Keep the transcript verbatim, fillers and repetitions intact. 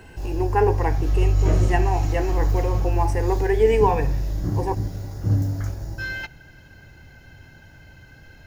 y nunca lo practiqué, entonces ya no, ya no recuerdo cómo hacerlo, pero yo digo, a ver, o sea...